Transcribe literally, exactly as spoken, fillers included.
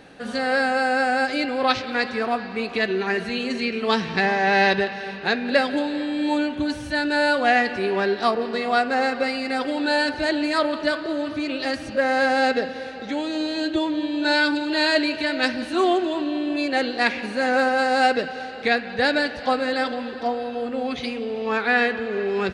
خزائن رحمة ربك العزيز الوهاب أم لهم ملك السماوات والأرض وما بينهما فليرتقوا في الأسباب جند ما هنالك مهزوم من الأحزاب كذبت قبلهم قوم نوح وعاد